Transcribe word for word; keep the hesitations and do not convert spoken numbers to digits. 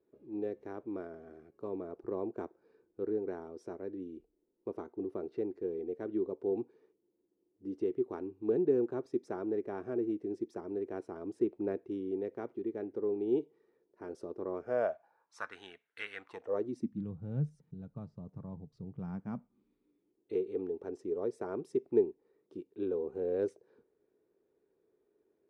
นะครับมาก็มาพร้อมกับเรื่องราวสาระดีมาฝากคุณผู้ฟังเช่นเคยนะครับอยู่กับผมดีเจพี่ขวัญเหมือนเดิมครับ สิบสามนาฬิกาห้านาที ถึง สิบสามนาฬิกาสามสิบนาทีนะครับอยู่ด้วยกันตรงนี้ทางสทรห้าสัตหีบ เอ เอ็ม เจ็ดร้อยยี่สิบกิโลเฮิรตซ์แล้วก็สทรหกสงขลาครับ เอ เอ็ม หนึ่งพันสี่ร้อยสามสิบเอ็ดกิโลเฮิรตซ์